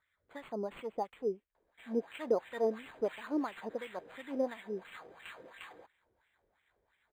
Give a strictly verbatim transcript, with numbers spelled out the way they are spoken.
त्या समस्येसाठी मुख्य डॉक्टरांनी स्वतः माझ्याकडे लक्ष दिलं नाही.